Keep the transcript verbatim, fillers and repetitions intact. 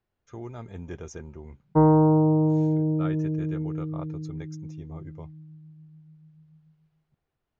Schon am Ende der Sendung leitete der Moderator zum nächsten Thema über.